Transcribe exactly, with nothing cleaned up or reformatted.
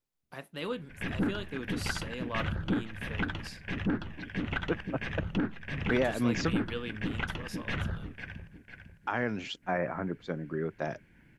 I, they would. I feel like they would just say a lot of mean things. But yeah, just, I mean, like, some... be really mean to us all the time. I under, I one hundred percent agree with that.